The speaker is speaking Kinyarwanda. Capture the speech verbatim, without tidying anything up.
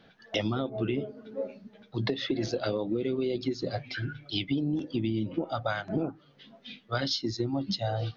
Aimable udafiriza abagore we yagize ati “Ibi ni ibintu abantu bashyizemo cyane